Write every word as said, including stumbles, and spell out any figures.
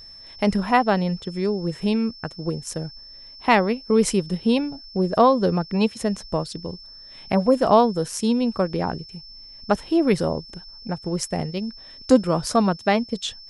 and to have an interview with him at Windsor. Harry received him with all the magnificence possible, and with all the seeming cordiality, but he resolved, notwithstanding, to draw some advantage